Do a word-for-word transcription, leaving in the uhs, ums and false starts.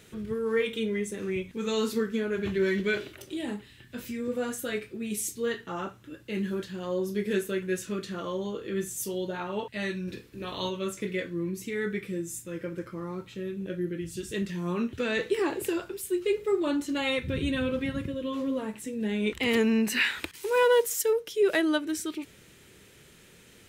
breaking recently with all this working out I've been doing, but yeah. A few of us, like, we split up in hotels because, like, this hotel, it was sold out and not all of us could get rooms here because, like, of the car auction. Everybody's just in town. But yeah, so I'm sleeping for one tonight, but you know, it'll be like a little relaxing night. And oh my god, that's so cute. I love this little